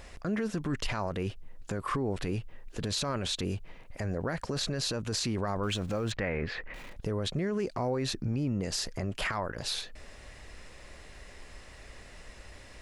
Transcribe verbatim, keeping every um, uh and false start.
Under the brutality, the cruelty, the dishonesty, and the recklessness of the sea robbers of those days, there was nearly always meanness and cowardice.